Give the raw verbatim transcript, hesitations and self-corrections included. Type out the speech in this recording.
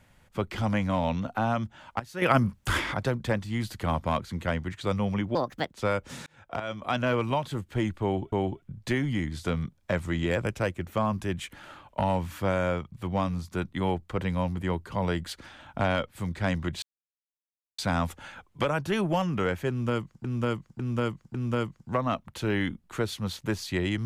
for coming on. Um, I say I'm. I don't tend to use the car parks in Cambridge because I normally walk, but uh, um, I know a lot of people who do use them every year. They take advantage of uh, the ones that you're putting on with your colleagues uh, from Cambridge South. But I do wonder if in the in the in the in the run up to Christmas this year you